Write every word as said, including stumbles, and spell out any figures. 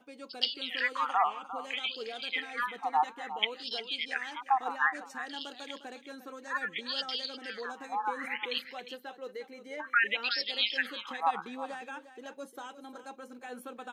पे जो correct answer हो जाएगा आप हो जाएगा। आपको याद रखना है इस बच्चे ने क्या किया, बहुत ही गलती किया है। और यहाँ पे छह नंबर का जो करेक्ट आंसर हो जाएगा डी वाला हो जाएगा। मैंने बोला था कि टेल्स टेल्स को अच्छे से आप लोग देख लीजिए, यहाँ पे करेक्ट आंसर छह का डी हो जाएगा। चलिए आपको सात नंबर का प्रश्न का आंसर बता